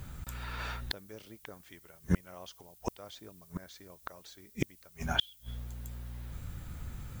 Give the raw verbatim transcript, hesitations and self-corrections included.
També és rica en fibra, minerals com el potassi, el magnesi, el calci i vitamines.